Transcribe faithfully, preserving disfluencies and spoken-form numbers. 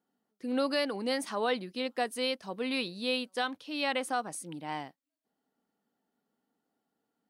등록은 오는 사월 육일까지 더블유 이 에이 점 케이알에서 받습니다.